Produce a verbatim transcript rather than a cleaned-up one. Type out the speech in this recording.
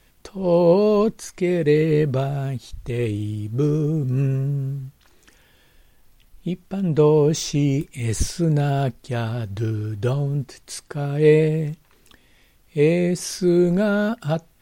とをつければ否定文。一般動詞 S なきゃ do don't 使え。S があっ